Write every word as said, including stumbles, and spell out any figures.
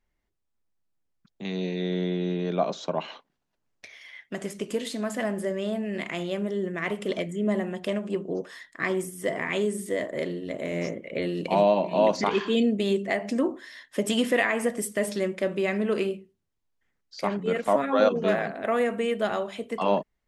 إيه لا الصراحة. ما تفتكرش مثلا زمان ايام المعارك القديمة لما كانوا بيبقوا عايز عايز ال ال ال اه اه صح. الفرقتين بيتقاتلوا، فتيجي فرقة عايزة تستسلم، كان بيعملوا ايه؟ كان صح بيرفعوا الراية بيرفعوا البيضاء. راية بيضة او حتة اه